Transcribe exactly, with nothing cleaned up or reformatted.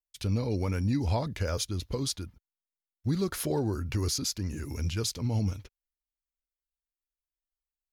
to know when a new Hogcast is posted. We look forward to assisting you in just a moment.